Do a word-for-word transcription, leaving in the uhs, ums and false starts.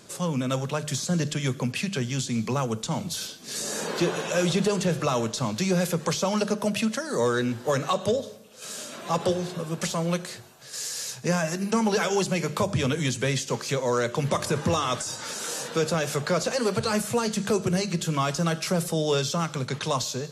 phone and I would like to send it to your computer using blauwe tand. You, uh, you don't have blauwe tand. Do you have a persoonlijke computer or an, or an Apple? Apple, uh, persoonlijk? Yeah, normally I always make a copy on a U S B-stokje or a compacte plaat. But I forgot. So anyway, but I fly to Copenhagen tonight and I travel uh, zakelijke klasse.